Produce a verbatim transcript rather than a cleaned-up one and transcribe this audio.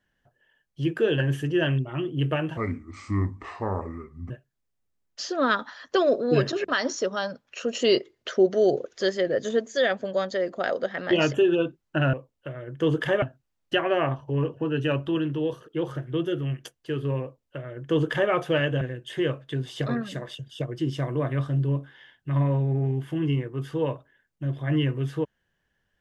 一个人实际上狼一般它也是怕人的。是吗？但我我就是蛮喜欢出去徒步这些的，就是自然风光这一块，我都还蛮喜欢。对啊，这个呃呃都是开发加拿大或或者叫多伦多有很多这种，就是说呃都是开发出来的 trail，就是小小小小径小路啊，有很多，然后风景也不错，那环境也不错。